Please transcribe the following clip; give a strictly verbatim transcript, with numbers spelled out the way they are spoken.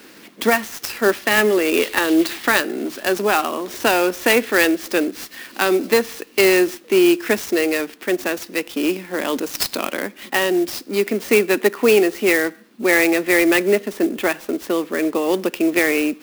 dressed her family and friends as well. So say, for instance, um, this is the christening of Princess Vicky, her eldest daughter, and you can see that the Queen is here wearing a very magnificent dress in silver and gold, looking very